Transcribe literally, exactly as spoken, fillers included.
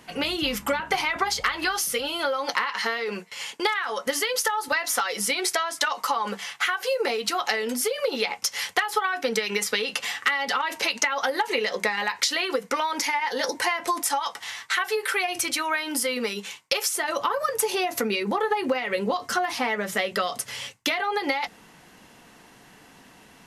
Like me, you've grabbed the hairbrush and you're singing along at home. Now, the Zoomstars website, zoom stars dot com, have you made your own Zoomie yet? That's what I've been doing this week, and I've picked out a lovely little girl actually, with blonde hair, little purple top. Have you created your own Zoomie? If so, I want to hear from you. What are they wearing? What colour hair have they got? Get on the net.